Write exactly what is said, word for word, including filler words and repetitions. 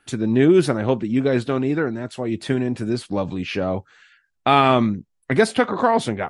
to the news, and I hope that you guys don't either, and that's why you tune into this lovely show. Um, I guess Tucker Carlson got